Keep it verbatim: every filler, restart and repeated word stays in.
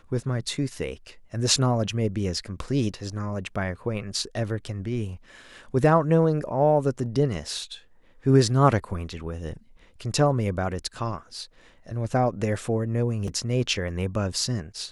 with my toothache, and this knowledge may be as complete as knowledge by acquaintance ever can be, without knowing all that the dentist, who is not acquainted with it, can tell me about its cause, and without therefore knowing its nature in the above sense.